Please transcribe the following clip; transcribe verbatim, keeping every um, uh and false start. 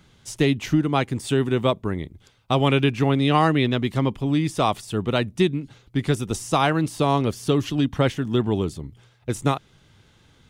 Stayed true to my conservative upbringing. I wanted to join the Army and then become a police officer, but I didn't because of the siren song of socially pressured liberalism. It's not